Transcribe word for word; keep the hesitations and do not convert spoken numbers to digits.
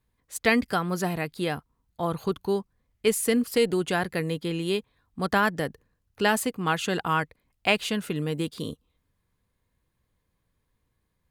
Stent کا مظاہرہ کیا اور خود کو اس صنف سے دوچار کرنے کے لیے متعدد کلاسک مارشل آرٹ ایکشن فلمیں دیکھیں ۔